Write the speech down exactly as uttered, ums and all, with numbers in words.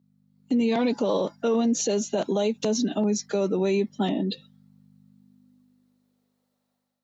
In the article, Owen says that life doesn't always go the way you planned.